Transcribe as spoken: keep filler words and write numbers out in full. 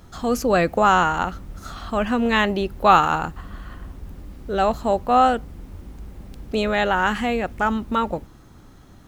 เขาสวยกว่าเขาทำงานดีกว่าแล้วเขาก็มีเวลาให้กับตั้มมากกว่า